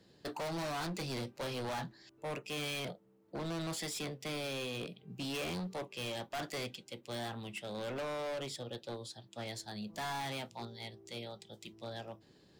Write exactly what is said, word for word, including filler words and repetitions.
cómodo antes y después igual, porque uno no se siente bien, porque aparte de que te puede dar mucho dolor y sobre todo usar toalla sanitaria, ponerte otro tipo de ropa